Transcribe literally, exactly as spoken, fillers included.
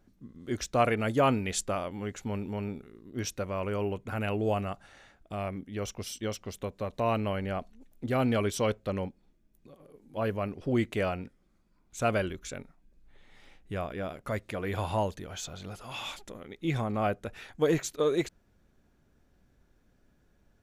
yksi tarina Jannista. Yksi mun, mun ystävä oli ollut hänen luona ähm, joskus, joskus tota, taannoin, ja Janni oli soittanut aivan huikean sävellyksen. Ja, ja kaikki oli ihan haltioissaan sillä, että oh, toi on ihanaa, että... Eikö, eikö